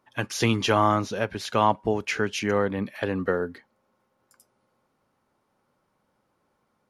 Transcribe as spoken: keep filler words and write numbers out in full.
at Saint John's Episcopal Churchyard in Edinburgh.